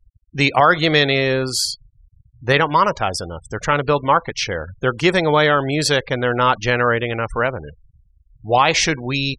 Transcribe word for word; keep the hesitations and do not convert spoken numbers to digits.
the argument is they don't monetize enough. They're trying to build market share. They're giving away our music and they're not generating enough revenue. Why should we